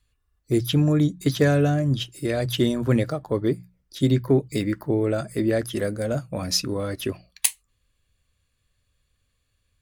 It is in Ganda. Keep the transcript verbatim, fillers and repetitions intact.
Ekimuli ekya langi eya kyenvu ne kakobe kiriko ebikoola ebya kiragala wansi waakyo.